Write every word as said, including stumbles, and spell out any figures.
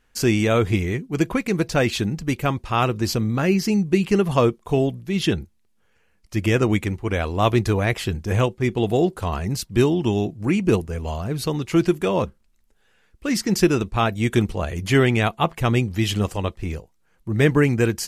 C E O here with a quick invitation to become part of this amazing beacon of hope called Vision. Together we can put our love into action to help people of all kinds build or rebuild their lives on the truth of God. Please consider the part you can play during our upcoming Vision-a-thon appeal, remembering that it's